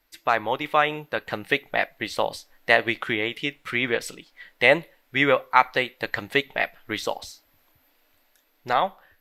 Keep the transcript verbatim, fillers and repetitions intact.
by modifying the config map resource that we created previously. Then we will update the config map resource. Now